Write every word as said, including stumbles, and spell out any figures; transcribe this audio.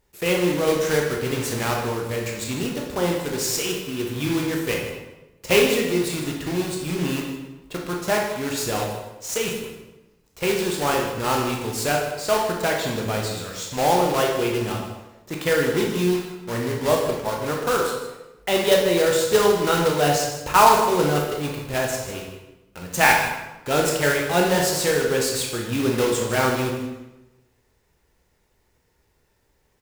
family road trip, or getting some outdoor adventures, you need to plan for the safety of you and your family. Taser gives you the tools you need to protect yourself safely. Taser's line of non-lethal self-protection devices are small and lightweight enough to carry with you or in your glove compartment or purse, and yet they are still nonetheless powerful enough to incapacitate an attacker. Guns carry unnecessary risks for you and those around you,